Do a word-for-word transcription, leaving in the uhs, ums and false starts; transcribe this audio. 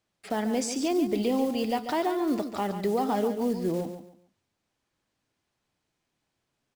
Farmasyan belli ur ilaq ara ad nḍeqqer ddwa ɣer ugudu.